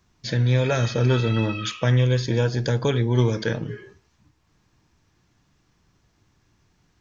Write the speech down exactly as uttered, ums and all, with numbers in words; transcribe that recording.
Zeniola azaldu zenuen, espainolez idatzitako liburu batean.